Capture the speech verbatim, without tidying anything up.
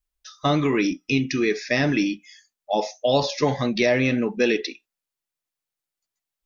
Hungary into a family of Austro-Hungarian nobility.